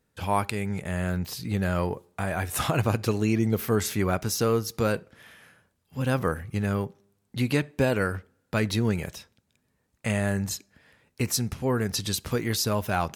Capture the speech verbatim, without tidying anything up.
talking, and, you know, I, I've thought about deleting the first few episodes, but whatever, you know, you get better by doing it. And it's important to just put yourself out